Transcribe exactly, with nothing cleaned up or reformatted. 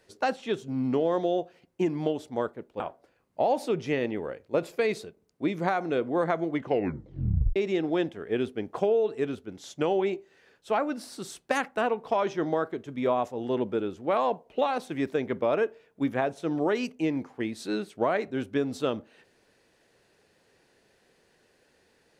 That's just normal in most marketplaces. Also January, let's face it, we've having a, we're having what we call a Canadian winter. It has been cold, it has been snowy, so I would suspect that'll cause your market to be off a little bit as well. Plus, if you think about it, we've had some rate increases, right? There's been some